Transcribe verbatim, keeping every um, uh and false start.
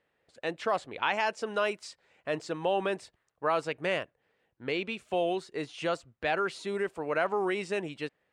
And trust me, I had some nights and some moments where I was like, man, maybe Foles is just better suited for whatever reason. He just